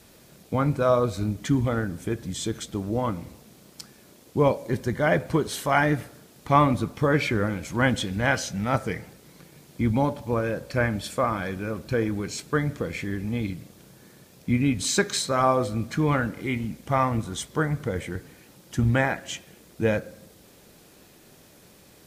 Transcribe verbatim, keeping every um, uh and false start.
one thousand two hundred fifty-six to one. Well, if the guy puts five pounds of pressure on his wrench, and that's nothing, you multiply that times five, that'll tell you what spring pressure you need. You need six thousand two hundred eighty pounds of spring pressure to match that